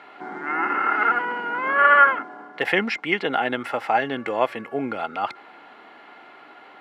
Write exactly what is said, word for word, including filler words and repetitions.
Der Film spielt in einem verfallenen Dorf in Ungarn nach